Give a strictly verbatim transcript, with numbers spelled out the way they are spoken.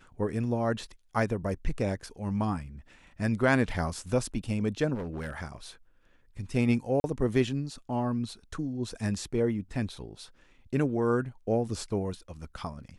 or enlarged either by pickaxe or mine, and Granite House thus became a general warehouse, containing all the provisions, arms, tools, and spare utensils, in a word, all the stores of the colony.